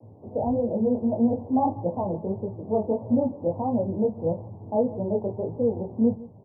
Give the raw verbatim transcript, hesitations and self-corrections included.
就俺那那那那什么喜欢的都是，我说没喜欢的没说，还有那个这这个没。